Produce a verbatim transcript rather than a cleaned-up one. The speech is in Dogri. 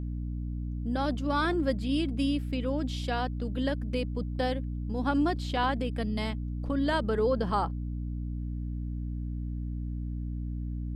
नौजुआन वजीर दी फिरोज शाह तुगलक दे पुत्तर मुहम्मद शाह दे कन्नै खु'ल्ला बरोध हा।